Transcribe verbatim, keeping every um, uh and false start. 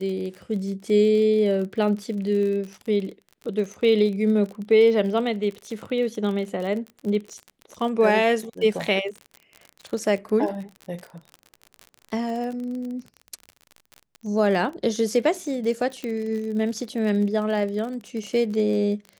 des crudités, heu, plein de types de fruits et lé de fruits et légumes coupés. J'aime bien mettre des petits fruits aussi dans mes salades, des petites Ah oui, framboises ou des d'accord. fraises. Je trouve ça cool. Ah ouais, d'accord. Hem, voilà. Et je sais pas si des fois tu même si tu aimes bien la viande, tu fais des